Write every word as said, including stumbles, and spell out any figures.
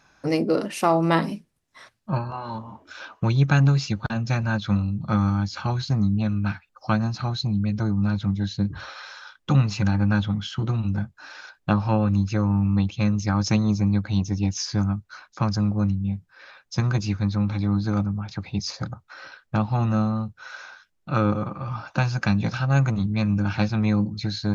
那个烧麦。哦，我一般都喜欢在那种呃超市里面买，华人超市里面都有那种就是冻起来的那种速冻的，然后你就每天只要蒸一蒸就可以直接吃了，放蒸锅里面蒸个几分钟它就热了嘛，就可以吃了。然后呢，呃，但是感觉它那个里面的还是没有就是